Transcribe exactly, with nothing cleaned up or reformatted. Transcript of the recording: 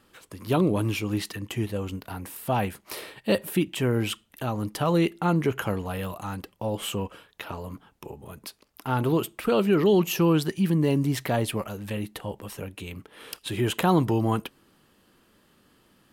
The Young Ones, released in two thousand five. It features Alan Tully, Andrew Carlisle and also Callum Beaumont. And although it's twelve years old, shows that even then these guys were at the very top of their game. So here's Callum Beaumont.